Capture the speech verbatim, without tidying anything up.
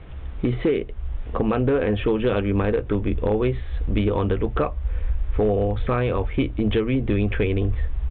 He said commander and soldier are reminded to be always be on the lookout for signs of heat injury during trainings.